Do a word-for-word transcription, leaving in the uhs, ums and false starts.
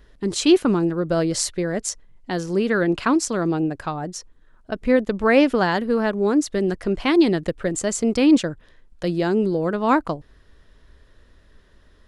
and chief among the rebellious spirits, as leader and counselor among the Cods, appeared the brave lad who had once been the companion of the princess in danger, the young Lord of Arkle.